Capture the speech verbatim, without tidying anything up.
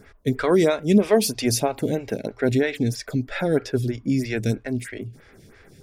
In Korea, university is hard to enter and graduation is comparatively easier than entry.